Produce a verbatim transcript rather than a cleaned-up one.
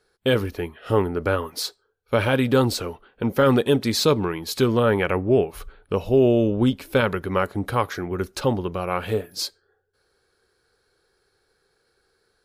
Everything hung in the balance, for had he done so, and found the empty submarine still lying at our wharf, the whole weak fabric of my concoction would have tumbled about our heads.